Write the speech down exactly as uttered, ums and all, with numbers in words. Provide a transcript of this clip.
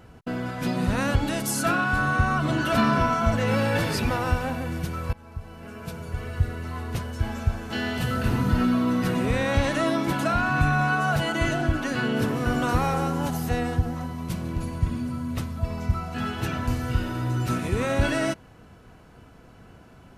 And it's all and all is mine. It imploded into nothing. It